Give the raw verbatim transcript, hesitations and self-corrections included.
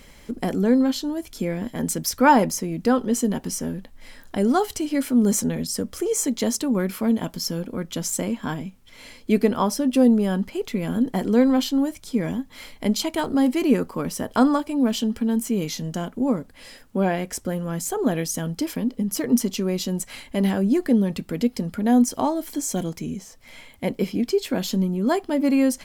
at Learn Russian with Kira and subscribe so you don't miss an episode. I love to hear from listeners, so please suggest a word for an episode or just say hi. You can also join me on Patreon at Learn Russian with Kira and check out my video course at unlocking russian pronunciation dot org, where I explain why some letters sound different in certain situations and how you can learn to predict and pronounce all of the subtleties. And if you teach Russian and you like my videos,